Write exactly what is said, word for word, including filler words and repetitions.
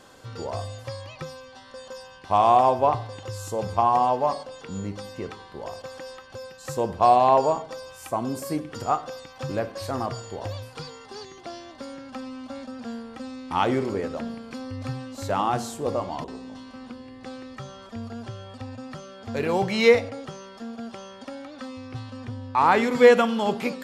ഭാവ സ്വഭാവ നിത്യത്വ സ്വഭാവ സംസിദ്ധ ലക്ഷണത്വ. ആയുർവേദം ശാശ്വതമാകുന്നു. രോഗിയെ ആയുർവേദം നോക്കി